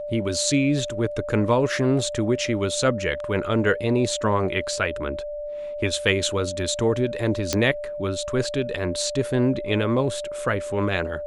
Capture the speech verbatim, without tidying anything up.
He was seized with the convulsions to which he was subject when under any strong excitement. His face was distorted, and his neck was twisted and stiffened in a most frightful manner.